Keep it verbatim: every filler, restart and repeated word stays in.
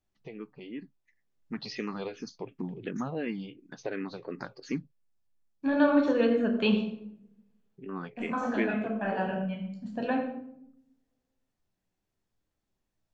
Tengo que ir. Muchísimas gracias por tu llamada y estaremos en contacto, ¿sí? No, no, muchas gracias a ti. No hay que. Estamos en contacto Cuídate. para la reunión. Hasta luego.